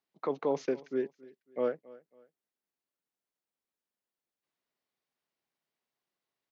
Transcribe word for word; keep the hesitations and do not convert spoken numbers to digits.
comme concept, oui. Ouais.